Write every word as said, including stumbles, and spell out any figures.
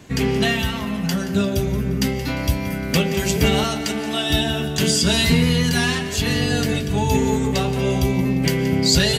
down her door, but there's nothing left to say. That Chevy four by four said